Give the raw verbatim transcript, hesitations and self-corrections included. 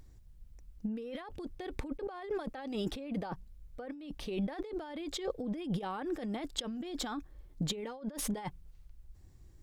मेरा पुत्तर फुटबाल मता नेईं खेढदा, पर में खेढा दे बारे च उ'दे ज्ञान कन्नै चंभे च आं जेह्ड़ा ओह् दसदा ऐ।